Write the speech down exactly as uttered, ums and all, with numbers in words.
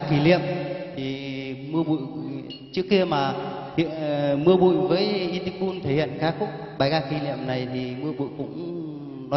kỷ niệm thì Mưa Bụi trước kia mà hiện, uh, Mưa Bụi với Itikun thể hiện ca khúc bài ca kỷ niệm này thì Mưa Bụi cũng